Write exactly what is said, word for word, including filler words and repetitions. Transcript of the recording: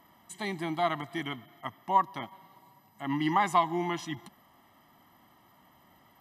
Têm de andar a bater a, a porta, e mais algumas, e